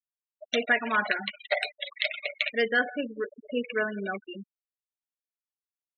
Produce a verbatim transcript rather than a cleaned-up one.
Tastes like a matcha. But it does taste, taste really milky.